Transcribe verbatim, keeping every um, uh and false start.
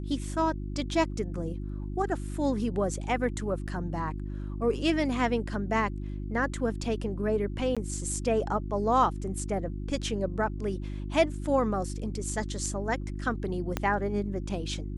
He thought dejectedly what a fool he was ever to have come back, or even having come back, not to have taken greater pains to stay up aloft instead of pitching abruptly head foremost into such a select company without an invitation.